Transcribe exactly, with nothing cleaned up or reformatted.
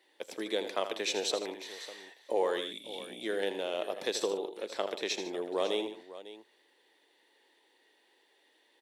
a three-gun competition or something, or you're in a, a pistol a competition and you're running,